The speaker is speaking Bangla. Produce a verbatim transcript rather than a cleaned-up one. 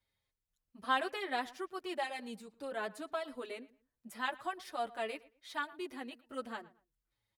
ভারতের রাষ্ট্রপতি দ্বারা নিযুক্ত রাজ্যপাল হলেন ঝাড়খণ্ড সরকারের সাংবিধানিক প্রধান।